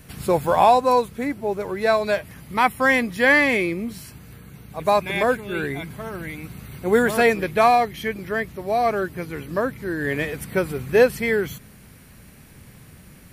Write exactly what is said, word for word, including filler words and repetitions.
So for all those people that were yelling at my friend James about the mercury, occurring and we were mercury. saying the dog shouldn't drink the water because there's mercury in it, it's because of this here's